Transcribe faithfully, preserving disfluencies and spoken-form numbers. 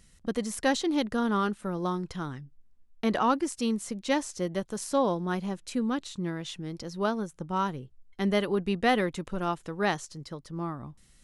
But the discussion had gone on for a long time, and Augustine suggested that the soul might have too much nourishment as well as the body, and that it would be better to put off the rest until tomorrow.